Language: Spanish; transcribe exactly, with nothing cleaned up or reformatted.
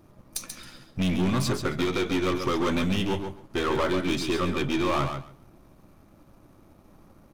Ninguno se perdió debido al fuego enemigo, pero varios lo hicieron debido a